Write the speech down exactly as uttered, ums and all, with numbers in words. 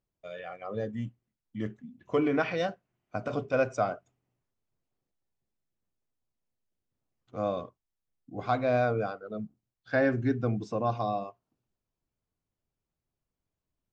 يعني العمليه دي ل- لكل ناحيه هتاخد ثلاث ساعات. اه. وحاجه يعني انا خايف جدا بصراحه.